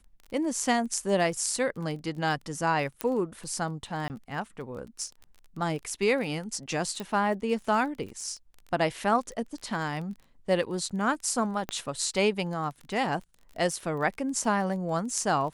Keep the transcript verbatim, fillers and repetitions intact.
in the sense that I certainly did not desire food for some time afterwards. My experience justified the authorities, but I felt at the time that it was not so much for staving off death as for reconciling oneself